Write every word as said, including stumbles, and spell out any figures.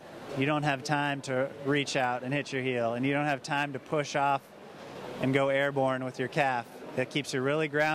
You don't have time to reach out and hit your heel, and you don't have time to push off and go airborne with your calf. That keeps you really grounded.